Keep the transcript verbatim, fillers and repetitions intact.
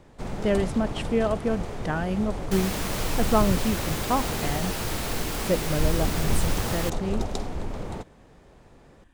There is much fear of your dying of grief, as long as you can talk, Anne, said Marilla unsympathetically.